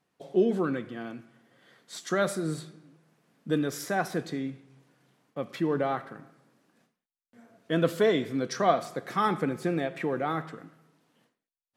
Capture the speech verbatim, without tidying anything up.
over and again stresses the necessity of pure doctrine and the faith and the trust, the confidence in that pure doctrine.